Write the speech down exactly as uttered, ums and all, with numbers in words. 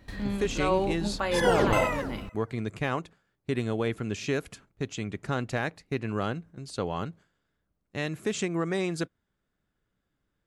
Fishing is small ball, working the count, hitting away from the shift, pitching to contact, hit and run, and so on. And fishing remains a